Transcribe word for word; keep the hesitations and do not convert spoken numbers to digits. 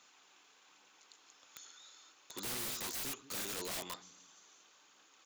куда ехал цирк далай лама